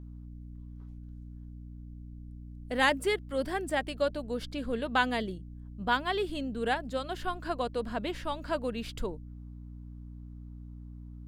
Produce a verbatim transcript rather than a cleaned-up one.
রাজ্যের প্রধান জাতিগত গোষ্ঠী হল বাঙালি; বাঙালি হিন্দুরা জনসংখ্যাগতভাবে সংখ্যাগরিষ্ঠ।